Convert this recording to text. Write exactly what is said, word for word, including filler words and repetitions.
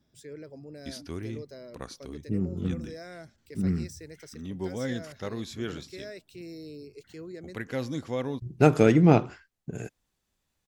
Историй простой нет. Не бывает второй свежести. У приказных ворот... なんか今